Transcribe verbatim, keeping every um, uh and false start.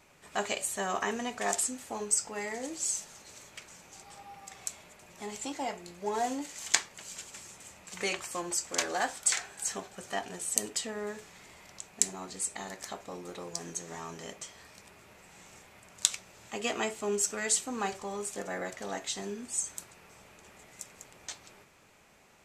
Okay, so I'm going to grab some foam squares, and I think I have one big foam square left, so I'll put that in the center, and then I'll just add a couple little ones around it. I get my foam squares from Michaels. They're by Recollections.